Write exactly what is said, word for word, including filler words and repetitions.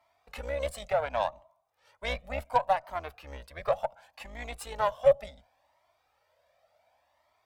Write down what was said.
community going on. We, we've got that kind of community. We've got ho- community in our hobby.